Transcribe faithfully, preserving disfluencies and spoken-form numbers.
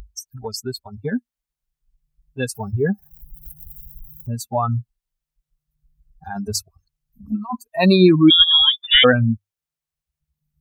was this one here, this one here, this one, and this one. Not any different